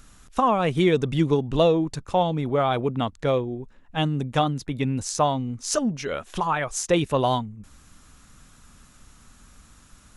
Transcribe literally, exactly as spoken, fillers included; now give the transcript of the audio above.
Far I hear the bugle blow to call me where I would not go, and the guns begin the song, "Soldier, fly or stay for long."